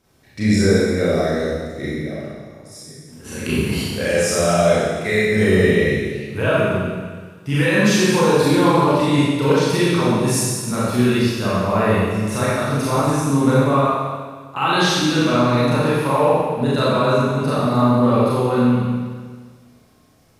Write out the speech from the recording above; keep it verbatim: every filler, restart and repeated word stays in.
diese Niederlage gegen Japan ausziehen. Das geht nicht. Besser geht nicht. Werbung. Die W M steht vor der Tür und auch die Deutsche Telekom ist natürlich dabei. Sie zeigt ab dem zwanzigsten November alle Spiele bei Magenta T V. Mit dabei sind unter anderem Moderatorin